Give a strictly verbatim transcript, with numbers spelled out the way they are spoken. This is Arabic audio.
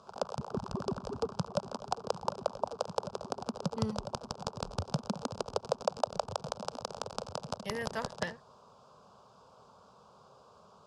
إمم. إيه ده تحفة.